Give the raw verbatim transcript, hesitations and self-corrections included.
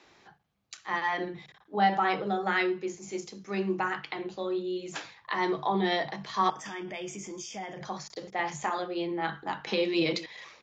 um, whereby it will allow businesses to bring back employees um, on a, a part-time basis and share the cost of their salary in that, that period.